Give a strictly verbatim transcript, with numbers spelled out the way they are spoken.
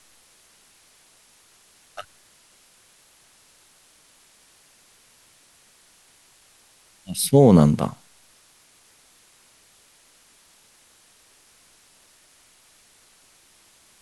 あ、あそうなんだ。